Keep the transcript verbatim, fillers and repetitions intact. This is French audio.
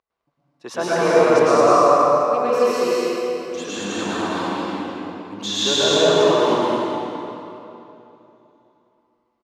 C'est ça? Oui, oui, c'est